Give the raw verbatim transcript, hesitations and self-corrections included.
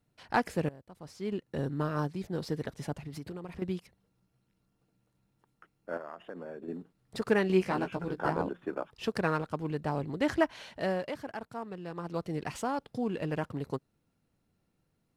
أكثر تفاصيل مع ضيفنا أستاذ الاقتصاد حبيب زيتونة. مرحبا بك. عسلامة هادين. شكرا لك على قبول الدعوة. شكرا على قبول الدعوة المداخلة. آخر أرقام المعهد الوطني للإحصاء تقول الرقم اللي كنت